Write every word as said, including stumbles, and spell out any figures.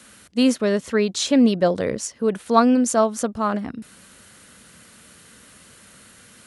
These were the three chimney builders who had flung themselves upon him.